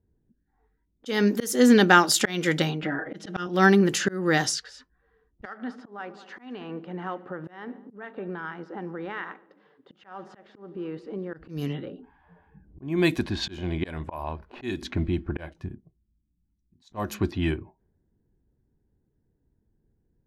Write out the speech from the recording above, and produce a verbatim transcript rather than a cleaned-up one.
Jim, this isn't about stranger danger. It's about learning the true risks. Darkness to Light's training can help prevent, recognize, and react to child sexual abuse in your community. When you make the decision to get involved, kids can be protected. It starts with you.